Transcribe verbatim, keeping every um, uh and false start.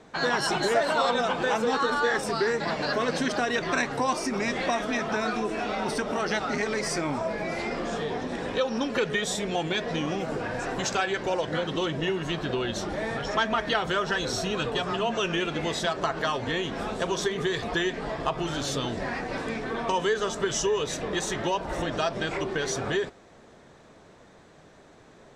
P S B, fala, a nota do P S B fala que o senhor estaria precocemente pavimentando o seu projeto de reeleição. Eu nunca disse em momento nenhum que estaria colocando dois mil e vinte e dois. Mas Maquiavel já ensina que a melhor maneira de você atacar alguém é você inverter a posição. Talvez as pessoas, esse golpe que foi dado dentro do P S B,